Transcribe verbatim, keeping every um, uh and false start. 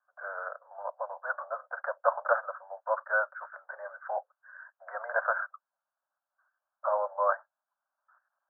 آه، م- مناطيد، والناس بتركب تاخد رحلة في المنطاد كده تشوف الدنيا من فوق. جميلة فشخ. اه والله.